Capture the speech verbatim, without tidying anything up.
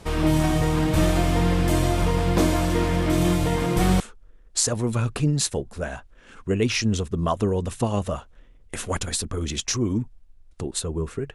Several of her kinsfolk there, relations of the mother or the father, if what I suppose is true, thought Sir Wilfrid.